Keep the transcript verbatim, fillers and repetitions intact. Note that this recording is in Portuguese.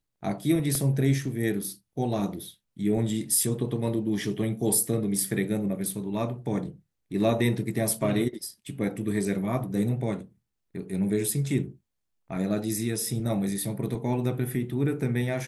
Aqui onde são três chuveiros colados e onde, se eu tô tomando ducha, eu tô encostando, me esfregando na pessoa do lado, pode. E lá dentro que tem as Sim. paredes, tipo, é tudo reservado, daí não pode. Eu, eu não vejo sentido. Aí ela dizia assim, não, mas isso é um protocolo da prefeitura, também acho